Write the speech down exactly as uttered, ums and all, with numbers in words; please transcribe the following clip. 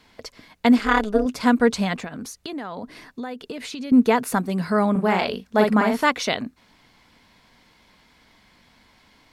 and had little temper tantrums, you know, like if she didn't get something her own way, like my affection.